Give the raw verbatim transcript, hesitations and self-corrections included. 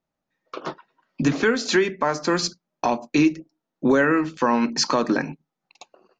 The first three pastors of it were from Scotland.